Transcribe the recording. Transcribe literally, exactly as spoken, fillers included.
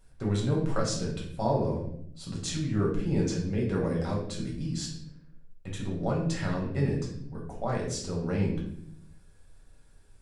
There was no precedent to follow, so the two Europeans had made their way out to the east, and to the one town in it where quiet still reigned.